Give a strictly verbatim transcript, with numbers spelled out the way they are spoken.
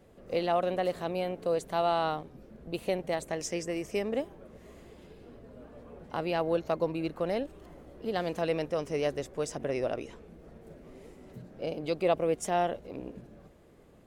La orden de alejamiento estaba vigente hasta el seis de diciembre, había vuelto a convivir con él y lamentablemente once días después ha perdido la vida. Eh, yo quiero aprovechar